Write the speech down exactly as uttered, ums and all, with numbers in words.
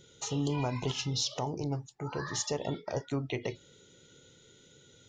Sending vibration strong enough to register an acute detect.